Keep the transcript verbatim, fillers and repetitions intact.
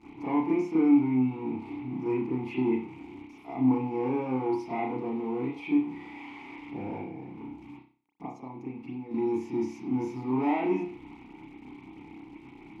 Tava pensando em, de repente, amanhã ou sábado à noite, é, passar um tempinho ali nesses, nesses lugares.